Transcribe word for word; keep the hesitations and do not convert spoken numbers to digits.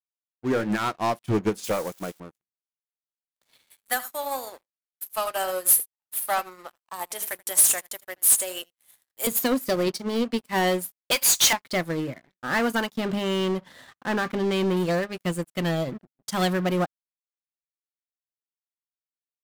we are not off to a good start with Mike Murphy. The whole photos from a different district, different state, is so silly to me because it's checked every year. I was on a campaign. I'm not going to name the year because it's going to tell everybody what